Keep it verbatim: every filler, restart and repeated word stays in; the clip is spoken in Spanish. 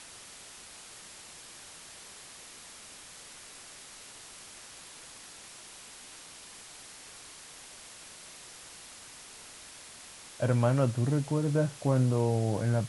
Hermano, ¿tú recuerdas cuando en la